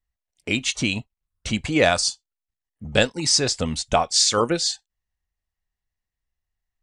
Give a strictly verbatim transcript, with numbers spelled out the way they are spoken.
H T T P S bentley systems dot service